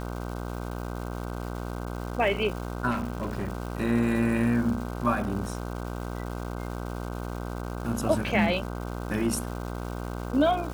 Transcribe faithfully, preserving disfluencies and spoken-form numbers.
Vai, di. Ah, ok. E... Vikings. Non so se... Ok. L'hai visto? Non,